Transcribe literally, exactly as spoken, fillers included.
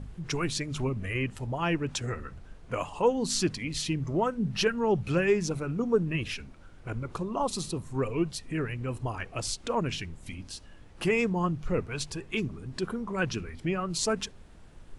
Rejoicings were made for my return. The whole city seemed one general blaze of illumination, and the Colossus of Rhodes, hearing of my astonishing feats, came on purpose to England to congratulate me on such